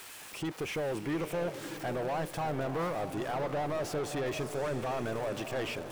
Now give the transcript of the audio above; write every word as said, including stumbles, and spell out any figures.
Keep the Shoals Beautiful, and a lifetime member of the Alabama Association for Environmental Education.